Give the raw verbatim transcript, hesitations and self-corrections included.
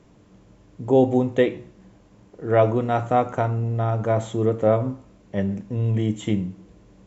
Goh Boon Teck Ragunathar Kanagasuntheram and Ng Li Chin